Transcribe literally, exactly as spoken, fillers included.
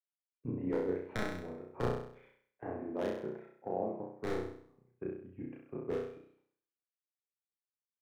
The old time was a poet, and delighted all of those with his beautiful verses.